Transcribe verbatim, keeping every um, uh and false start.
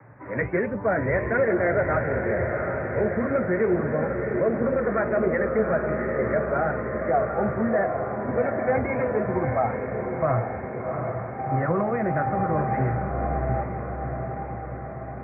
எனக்கு எதுக்குப்பா நேற்றாலும் ரெண்டாயிரம் ரூபாய் காசு இருக்கு. உன் குடும்பம் பெரிய குடும்பம், உன் குடும்பத்தை பார்க்காம எனக்கே பார்த்துப்பா. உன் புள்ள இவனுக்கு வேண்டியதை செஞ்சு கொடுப்பா. எவ்வளவோ எனக்கு கஷ்டப்பட்டு வந்தீங்க.